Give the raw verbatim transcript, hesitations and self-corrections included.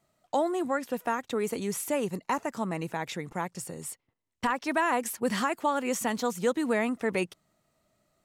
Only works with factories that use safe and ethical manufacturing practices. Pack your bags with high-quality essentials you'll be wearing for vacation.